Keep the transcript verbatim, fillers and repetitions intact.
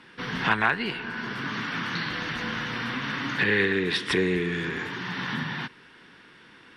a nadie. Este,